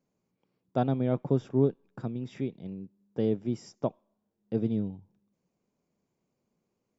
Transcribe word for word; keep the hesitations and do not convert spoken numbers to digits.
Tanah Merah Coast Road Cumming Street and Tavistock Avenue